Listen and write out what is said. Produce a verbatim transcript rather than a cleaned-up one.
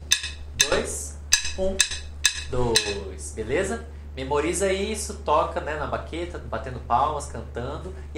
dois, um, dois, beleza? Memoriza isso, toca, né, na baqueta, batendo palmas, cantando.